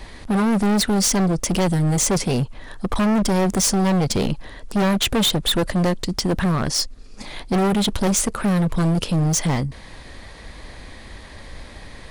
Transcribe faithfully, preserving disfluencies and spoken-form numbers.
When all these were assembled together in the city, upon the day of the solemnity, the archbishops were conducted to the palace, in order to place the crown upon the king's head.